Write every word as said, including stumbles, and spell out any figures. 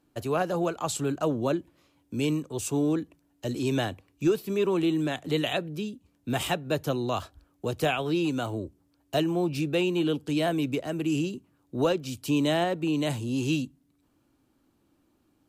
وهذا هو الأصل الأول من أصول الإيمان. يثمر للعبد محبة الله وتعظيمه الموجبين للقيام بأمره واجتناب نهيه.